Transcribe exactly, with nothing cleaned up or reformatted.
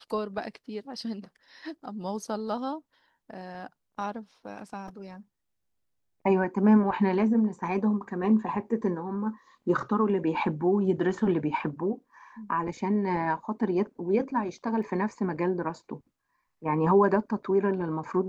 افكار بقى كتير عشان اما اوصل لها آه، اعرف اساعده يعني. ايوه تمام، واحنا لازم نساعدهم كمان في حتة ان هم يختاروا اللي بيحبوه، يدرسوا اللي بيحبوه، علشان آه، خاطر يط... ويطلع يشتغل في نفس مجال دراسته. يعني هو ده التطوير اللي المفروض